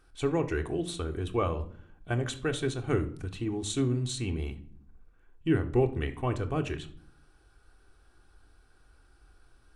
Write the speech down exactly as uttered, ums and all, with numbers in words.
Sir Roderick also is well, and expresses a hope that he will soon see me. You have brought me quite a budget.